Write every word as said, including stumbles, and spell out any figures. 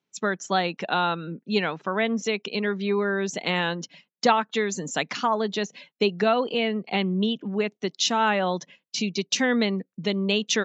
experts like, um, you know, forensic interviewers and doctors and psychologists. They go in and meet with the child to determine the nature